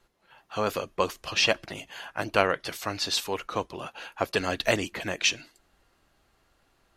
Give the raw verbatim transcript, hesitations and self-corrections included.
However, both Poshepny and director Francis Ford Coppola have denied any connection.